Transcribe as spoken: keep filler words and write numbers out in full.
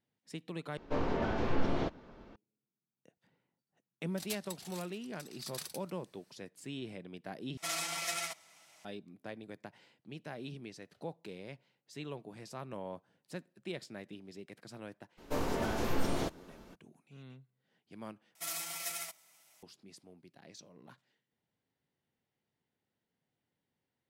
Sitten tuli kaikki... En mä tiedä, onko mulla liian isot odotukset siihen, mitä ihmiset... Tai, tai niinku, että mitä ihmiset kokee silloin, kun he sanoo... Sä tiedätkö näitä ihmisiä, ketkä sanoo, että... Mm. Ja mä oon... Just missä mun pitäisi olla.